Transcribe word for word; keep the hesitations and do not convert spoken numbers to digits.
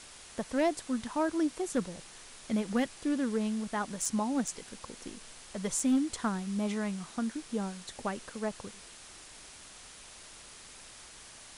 The threads were hardly visible, and it went through the ring without the smallest difficulty, at the same time measuring a hundred yards quite correctly.